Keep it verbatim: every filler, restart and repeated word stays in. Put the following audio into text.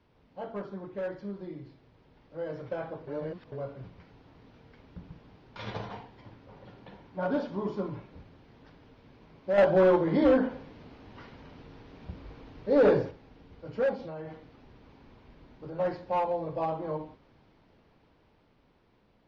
I personally would carry two of these as a backup weapon. Now this gruesome bad boy over here is a trench knife with a nice pommel in the bottom, you know,